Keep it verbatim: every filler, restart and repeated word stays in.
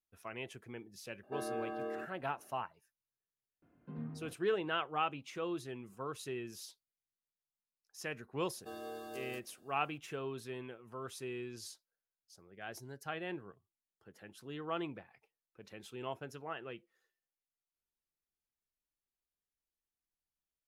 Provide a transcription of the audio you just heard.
the financial commitment to Cedric Wilson, like you kind of got five. So it's really not Robbie Chosen versus Cedric Wilson. It's Robbie Chosen versus some of the guys in the tight end room, potentially a running back, potentially an offensive line. Like,